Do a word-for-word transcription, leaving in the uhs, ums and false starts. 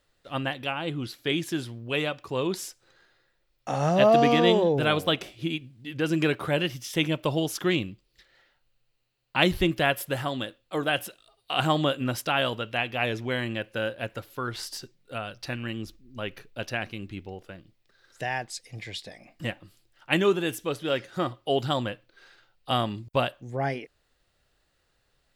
on that guy whose face is way up close oh. at the beginning that I was like, he doesn't get a credit. He's taking up the whole screen. I think that's the helmet, or that's a helmet in the style that that guy is wearing at the at the first uh, Ten Rings like attacking people thing. That's interesting. Yeah, I know that it's supposed to be like, huh, old helmet, um, but right.